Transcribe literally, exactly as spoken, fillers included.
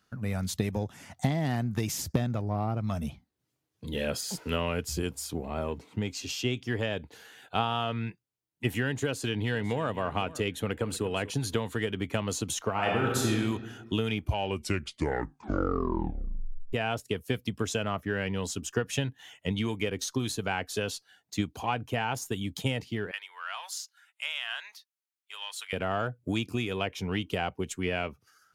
unstable, and they spend a lot of money. Yes. No, it's it's wild. It makes you shake your head. Um, if you're interested in hearing more of our hot takes when it comes to elections, don't forget to become a subscriber to looney politics dot com. Yes, get fifty percent off your annual subscription, and you will get exclusive access to podcasts that you can't hear anywhere else. And you'll also get our weekly election recap, which we have